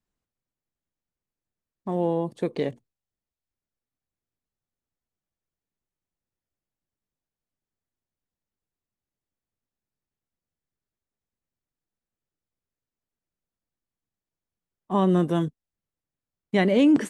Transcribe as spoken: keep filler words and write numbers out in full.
Oo, çok iyi. Anladım. Yani en kısa